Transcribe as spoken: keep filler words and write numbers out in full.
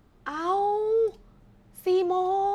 เอาสี่โมง